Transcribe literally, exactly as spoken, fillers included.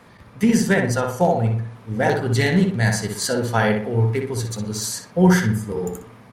These vents are forming volcanogenic massive sulfide ore deposits on the ocean floor.